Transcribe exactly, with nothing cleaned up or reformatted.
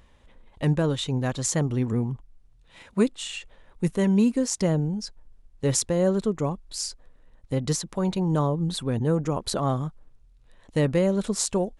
embellishing that assembly-room, which, with their meagre stems, their spare little drops, their disappointing knobs where no drops are, their bare little stalks,